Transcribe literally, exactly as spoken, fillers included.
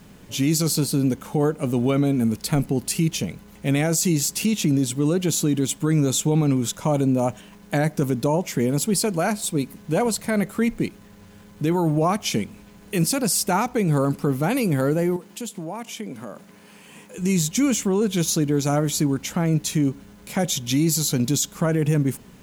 Jesus is in the court of the women in the temple teaching. And as he's teaching, these religious leaders bring this woman who's caught in the act of adultery. And as we said last week, that was kind of creepy. They were watching. Instead of stopping her and preventing her, they were just watching her. These Jewish religious leaders obviously were trying to catch Jesus and discredit him